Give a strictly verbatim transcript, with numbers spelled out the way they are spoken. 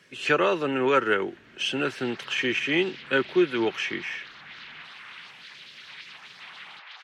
Kraḍ n warraw, snat n teqcicin akked uqcic.